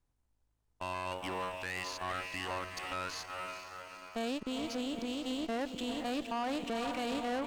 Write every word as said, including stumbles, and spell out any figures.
All your bass are beyond us. A, B, C, D, E, F, G, H, I, J, K, L,